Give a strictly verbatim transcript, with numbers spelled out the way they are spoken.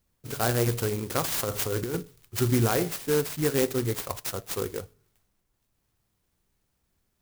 dreirädrigen Kraftfahrzeuge sowie leichte vierrädrige Kraftfahrzeuge.